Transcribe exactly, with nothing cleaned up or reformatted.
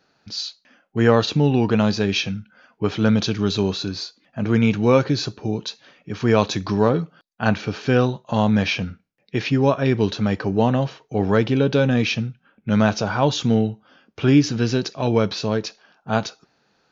We are a small organization with limited resources, and we need workers' support if we are to grow and fulfill our mission. If you are able to make a one-off or regular donation, no matter how small, please visit our website at